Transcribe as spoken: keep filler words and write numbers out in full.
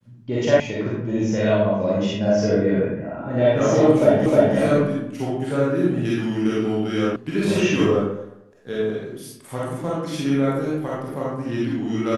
Geçen işte kırk dedi selam falan içinden söylüyor böyle ya. Ya Alakası yok ama çok sanki çok sanki ama. güzel bir çok güzel değil mi yedi uyurların olduğu yer? Bir de şey diyorlar. E, farklı farklı şehirlerde farklı farklı yedi uyurlar